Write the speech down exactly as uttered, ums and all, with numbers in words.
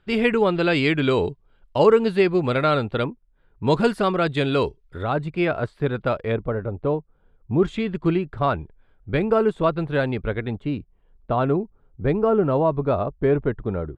పదిహేడు వందల ఏడులో ఔరంగజేబు మరణానంతరం, మొఘల్ సామ్రాజ్యంలో రాజకీయ అస్థిరత ఏర్పడటంతో ముర్షిద్ కులీ ఖాన్ బెంగాలు స్వాతంత్ర్యాన్ని ప్రకటించి, తాను బెంగాలు నవాబుగా పేరు పెట్టుకున్నాడు.